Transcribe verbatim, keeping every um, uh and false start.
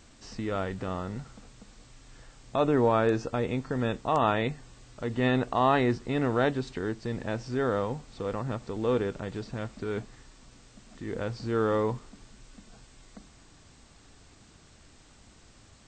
C I done. Otherwise, I increment I. Again, I is in a register. It's in S zero, so I don't have to load it. I just have to do S zero